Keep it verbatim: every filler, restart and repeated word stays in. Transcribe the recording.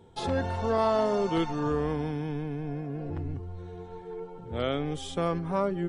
A crowded room, and somehow you